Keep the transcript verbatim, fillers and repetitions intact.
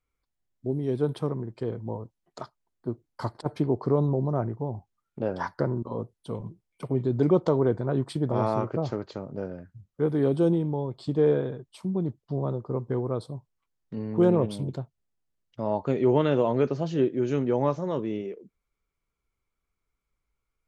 몸이 예전처럼 이렇게 뭐 딱 그 각 잡히고 그런 몸은 아니고 네네. 약간 뭐 좀 조금 이제 늙었다고 그래야 되나? 육십이 넘었으니까. 아, 그렇죠, 그렇죠. 네. 그래도 여전히 뭐 기대에 충분히 부응하는 그런 배우라서 후회는 음, 없습니다. 어, 그 요번에도 안 그래도 사실 요즘 영화 산업이